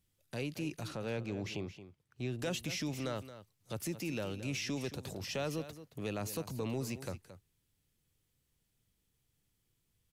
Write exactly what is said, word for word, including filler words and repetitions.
הייתי אחרי הגירושים. הרגשתי שוב נער. רציתי להרגיש שוב את התחושה הזאת ולעסוק במוזיקה.